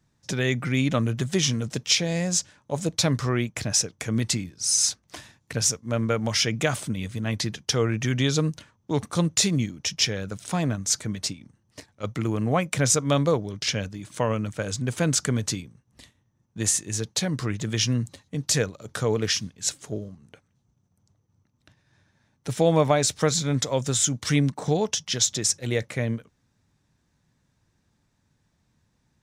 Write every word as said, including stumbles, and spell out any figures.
Today agreed on a division of the chairs of the temporary Knesset committees. Knesset member Moshe Gafni of United Torah Judaism will continue to chair the Finance Committee. A blue and white Knesset member will chair the Foreign Affairs and Defence Committee. This is a temporary division until a coalition is formed. The former Vice President of the Supreme Court, Justice Eliakim